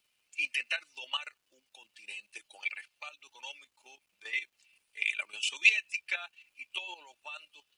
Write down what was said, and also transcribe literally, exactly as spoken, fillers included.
intentar domar un continente con el respaldo económico de eh, la Unión Soviética y todos los bandos